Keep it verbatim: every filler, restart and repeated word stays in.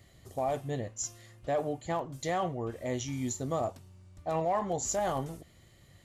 supply of minutes that will count downward as you use them up. An alarm will sound